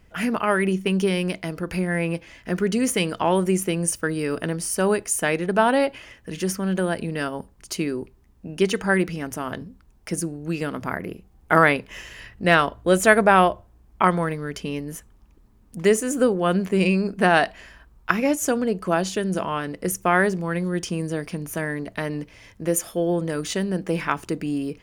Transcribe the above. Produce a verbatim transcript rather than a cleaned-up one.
I'm already thinking and preparing and producing all of these things for you. And I'm so excited about it that I just wanted to let you know to get your party pants on because we gonna party. All right. Now let's talk about our morning routines. This is the one thing that I got so many questions on as far as morning routines are concerned, and this whole notion that they have to be